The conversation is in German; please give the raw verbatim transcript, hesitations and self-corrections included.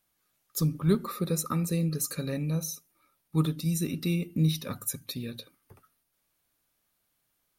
Zum Glück für das Ansehen des Kalenders wurde diese Idee nicht akzeptiert.